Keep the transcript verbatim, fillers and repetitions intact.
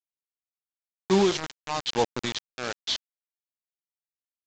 Who is responsible for these errors?